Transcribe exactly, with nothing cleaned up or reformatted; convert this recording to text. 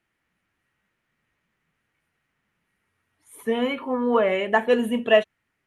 Sei como é, daqueles empréstimos